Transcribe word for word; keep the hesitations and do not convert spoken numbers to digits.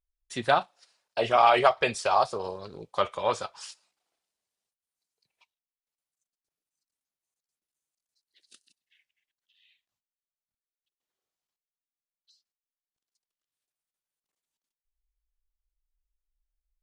università? Hai già, hai già pensato qualcosa?